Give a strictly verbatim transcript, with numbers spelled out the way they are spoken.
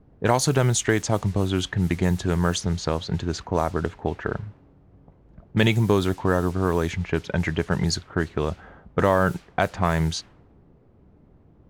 It also demonstrates how composers can begin to immerse themselves into this collaborative culture. Many composer-choreographer relationships enter different music curricula, but are, at times,